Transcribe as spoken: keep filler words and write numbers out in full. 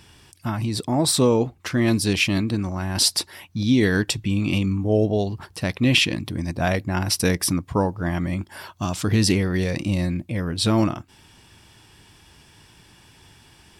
Uh, he's also transitioned in the last year to being a mobile technician, doing the diagnostics and the programming uh, for his area in Arizona.